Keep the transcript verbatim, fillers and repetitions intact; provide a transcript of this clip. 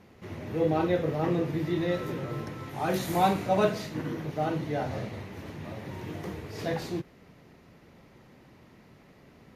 जो माननीय प्रधानमंत्री जी ने आयुष्मान कवच प्रदान किया है, सेक्स